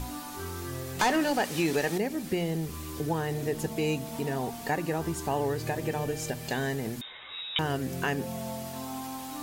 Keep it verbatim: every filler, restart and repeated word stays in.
I don't know about you, but I've never been one that's a big, you know, got to get all these followers, got to get all this stuff done. And um, I'm